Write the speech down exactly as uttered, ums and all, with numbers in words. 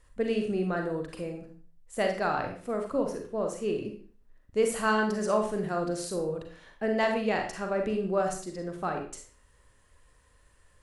"Believe me, my lord king," said Guy, for of course it was he, "this hand has often held a sword, and never yet have I been worsted in a fight."